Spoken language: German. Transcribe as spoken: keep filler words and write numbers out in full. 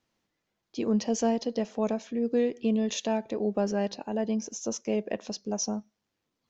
Die Unterseite der Vorderflügel ähnelt stark der Oberseite, allerdings ist das Gelb etwas blasser.